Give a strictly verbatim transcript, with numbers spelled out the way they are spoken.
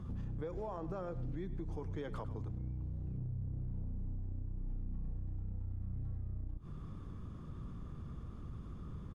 Ve o anda büyük bir korkuya kapıldım.